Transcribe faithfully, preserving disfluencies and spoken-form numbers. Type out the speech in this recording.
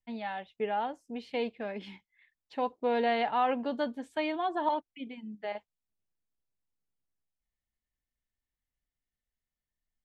yer biraz bir şey köy. Çok böyle argoda da sayılmaz da halk dilinde.